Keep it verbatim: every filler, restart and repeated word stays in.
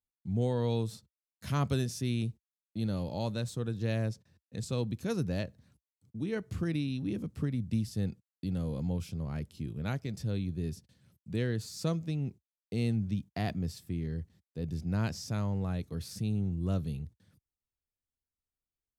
morals, competency, you know, all that sort of jazz. And so because of that, we are pretty, we have a pretty decent, you know, emotional I Q. And I can tell you this, there is something in the atmosphere that does not sound like or seem loving